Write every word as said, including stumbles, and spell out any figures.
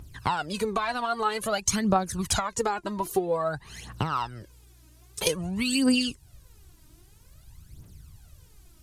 Um, you can buy them online for like ten bucks. We've talked about them before. Um, it really